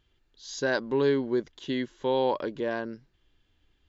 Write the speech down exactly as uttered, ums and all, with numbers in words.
Set blue with Q four again.